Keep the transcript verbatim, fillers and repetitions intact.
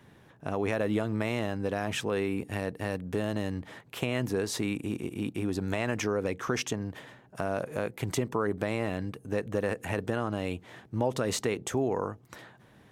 Uh, we had a young man that actually had, had been in Kansas. He, he he was a manager of a Christian uh, a contemporary band that, that had been on a multi-state tour.